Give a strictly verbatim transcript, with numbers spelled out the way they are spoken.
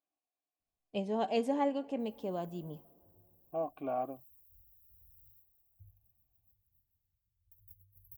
Eso, eso es algo que me quedó a Jimmy. No, claro.